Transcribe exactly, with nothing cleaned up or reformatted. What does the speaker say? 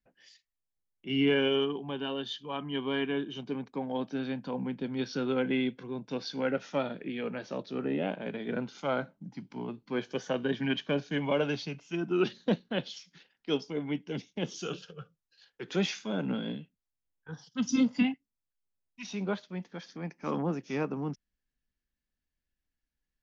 E uh, uma delas chegou à minha beira, juntamente com outras, em tom muito ameaçador, e perguntou se eu era fã. E eu, nessa altura, yeah, era grande fã. Tipo, depois, passado dez minutos, quando fui embora, deixei de ser. Que ele foi muito ameaçador. Tu és fã, não é? Sim, sim. Sim, sim, gosto muito, gosto muito daquela música, yeah, da música.